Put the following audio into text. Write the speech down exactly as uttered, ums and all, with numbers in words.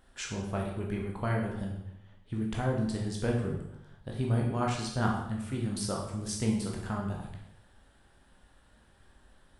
Actual fighting would be required of him. He retired into his bedroom, that he might wash his mouth and free himself from the stains of the combat.